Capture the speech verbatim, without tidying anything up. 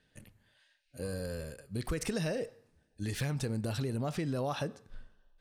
يعني بالكويت كلها اللي فهمته من داخليا ما في الا واحد